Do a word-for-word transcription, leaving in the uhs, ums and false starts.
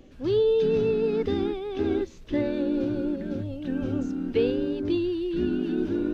Sweetest things, baby,